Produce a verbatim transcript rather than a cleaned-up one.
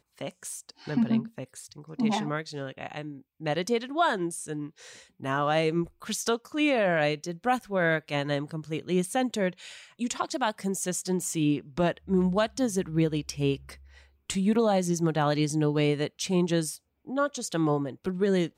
fixed. And I'm putting fixed in quotation yeah. marks. And you're like, I, I meditated once and now I'm crystal clear. I did breath work and I'm completely centered. You talked about consistency, but I mean, what does it really take to utilize these modalities in a way that changes not just a moment, but really